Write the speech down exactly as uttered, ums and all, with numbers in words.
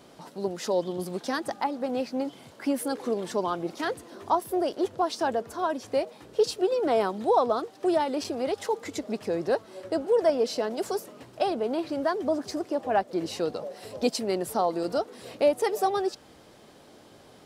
Bulunmuş olduğumuz bu kent Elbe Nehri'nin kıyısına kurulmuş olan bir kent. Aslında ilk başlarda tarihte hiç bilinmeyen bu alan, bu yerleşim yeri çok küçük bir köydü ve burada yaşayan nüfus Elbe Nehri'nden balıkçılık yaparak gelişiyordu. Geçimlerini sağlıyordu. E, tabii zaman